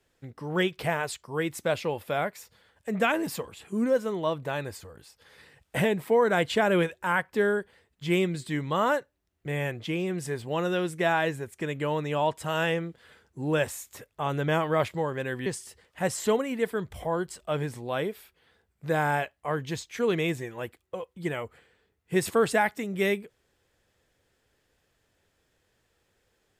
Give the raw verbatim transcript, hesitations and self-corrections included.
Great cast, great special effects, and dinosaurs. Who doesn't love dinosaurs? And for it, I chatted with actor James Dumont. Man, James is one of those guys that's going to go in the all-time list on the Mount Rushmore of interviews. Just has so many different parts of his life that are just truly amazing. Like, you know, his first acting gig